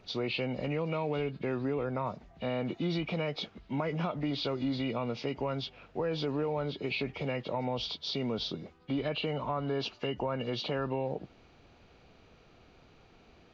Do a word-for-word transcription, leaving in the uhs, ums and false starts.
situation, and you'll know whether they're real or not. And Easy Connect might not be so easy on the fake ones, whereas the real ones, it should connect almost seamlessly. The etching on this fake one is terrible.